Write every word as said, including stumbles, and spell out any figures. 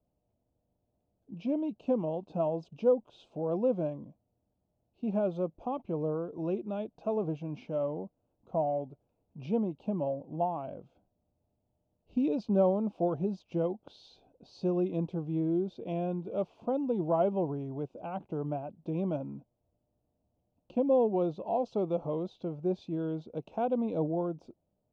Jimmy Kimmel tells jokes for a living. He has a popular late-night television show called Jimmy Kimmel Live. He is known for his jokes, silly interviews, and a friendly rivalry with actor Matt Damon. Kimmel was also the host of this year's Academy Awards